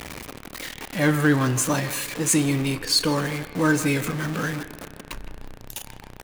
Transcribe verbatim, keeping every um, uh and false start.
Everyone's life is a unique story worthy of remembering.